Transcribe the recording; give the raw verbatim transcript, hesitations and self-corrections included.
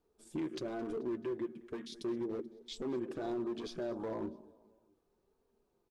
a few times that we do get to preach to you, but so many times we just have um,